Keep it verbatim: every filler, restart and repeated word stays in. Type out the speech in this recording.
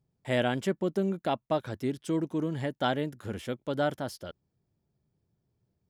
हेरांचे पतंग कापपा खातीर चड करून हे तारेंत घर्शक पदार्थ आसतात.